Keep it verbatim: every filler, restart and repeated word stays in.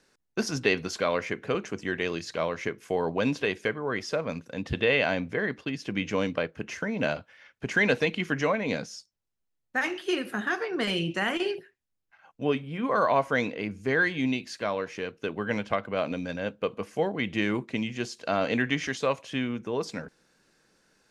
This is Dave, the Scholarship Coach, with your daily scholarship for Wednesday, February seventh. And today I'm very pleased to be joined by Patrina. Patrina, thank you for joining us. Thank you for having me, Dave. Well, you are offering a very unique scholarship that we're going to talk about in a minute. But before we do, can you just uh, introduce yourself to the listener?